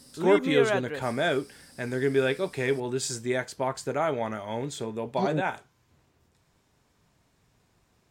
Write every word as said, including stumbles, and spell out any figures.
Scorpio's going to come out, and they're going to be like, okay, well, this is the Xbox that I want to own, so they'll buy mm-hmm. that.